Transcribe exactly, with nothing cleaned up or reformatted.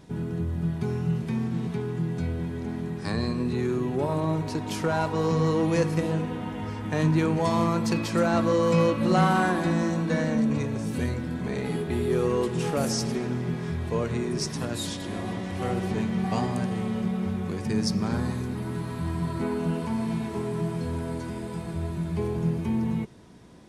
And you want to travel with him, and you want to travel blind, and you think maybe you'll trust him, for he's touched your perfect body with his mind.